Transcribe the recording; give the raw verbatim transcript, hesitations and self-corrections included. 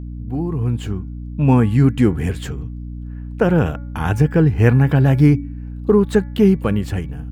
Bore हुन्छु म YouTube हेर्छु, तर आजकल हेर्नका लागि रोचक केही पनि छैन।